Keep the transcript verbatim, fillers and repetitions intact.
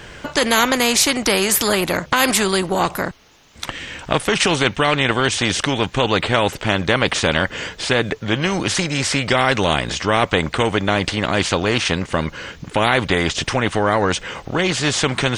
The nomination days later. I'm Julie Walker. Officials at Brown University's School of Public Health Pandemic Center said the new C D C guidelines dropping COVID nineteen isolation from five days to twenty-four hours raises some concerns